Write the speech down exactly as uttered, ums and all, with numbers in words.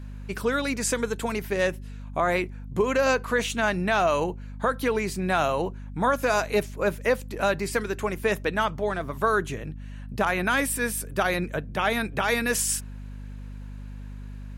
Clearly December the twenty-fifth. All right. Buddha, Krishna, no. Hercules, no. Mirtha, if if, if uh, December the twenty-fifth, but not born of a virgin. Dionysus, Dion, uh, Dion, Dionys,